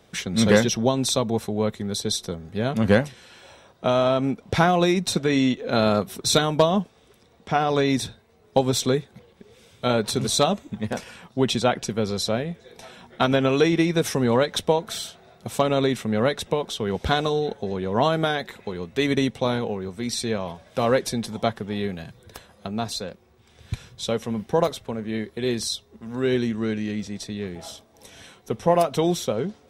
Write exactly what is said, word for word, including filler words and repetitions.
So okay. it's just one subwoofer working the system, yeah? Okay. Um, power lead to the uh, soundbar, power lead, obviously, uh, to the sub, yeah. which is active, as I say, and then a lead either from your Xbox, a phono lead from your Xbox, or your panel, or your iMac, or your D V D player, or your V C R, direct into the back of the unit, and that's it. So from a product's point of view, it is really, really easy to use. The product also